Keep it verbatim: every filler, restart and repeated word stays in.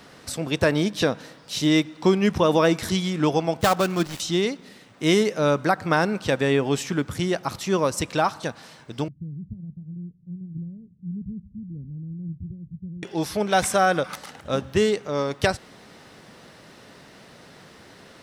Son britannique, qui est connu pour avoir écrit le roman Carbone modifié et euh, Black Man, qui avait reçu le prix Arthur C. Clarke. Donc, au fond de la salle, euh, des euh, casques